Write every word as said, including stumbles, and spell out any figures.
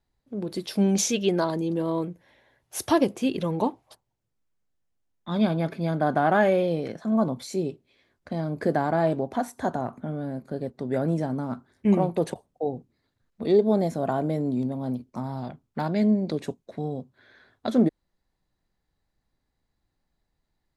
뭐지, 중식이나 아니면 스파게티 이런 거? 아니, 아니야. 그냥 나 나라에 상관없이 그냥 그 나라의 뭐 파스타다. 그러면 그게 또 면이잖아. 응. 그럼 또 좋고. 뭐 일본에서 라멘 유명하니까 라멘도 좋고. 아, 좀